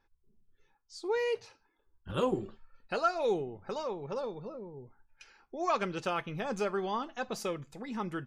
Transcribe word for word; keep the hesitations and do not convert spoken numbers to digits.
Sweet! Hello! Hello! Hello! Hello! Hello! Welcome to Talking Heads, everyone! Episode three hundred